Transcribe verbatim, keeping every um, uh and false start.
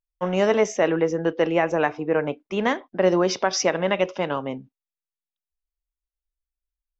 La unió de les cèl·lules endotelials a la fibronectina redueix parcialment aquest fenomen.